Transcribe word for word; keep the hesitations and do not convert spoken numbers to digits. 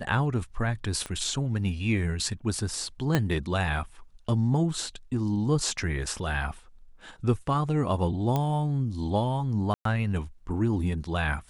out of practice for so many years, it was a splendid laugh, a most illustrious laugh, the father of a long, long line of brilliant laughs.